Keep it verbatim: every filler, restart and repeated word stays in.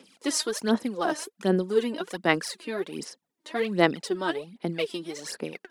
This was nothing less than the looting of the bank's securities, turning them into money and making his escape.